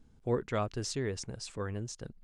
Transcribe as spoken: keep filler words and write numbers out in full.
Fort dropped his seriousness for an instant.